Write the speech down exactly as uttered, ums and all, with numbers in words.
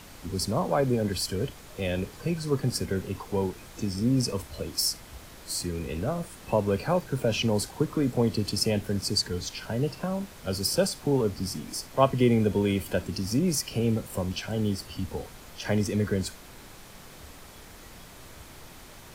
It was not widely understood, and plagues were considered a, quote, disease of place. Soon enough, public health professionals quickly pointed to San Francisco's Chinatown as a cesspool of disease, propagating the belief that the disease came from Chinese people. Chinese immigrants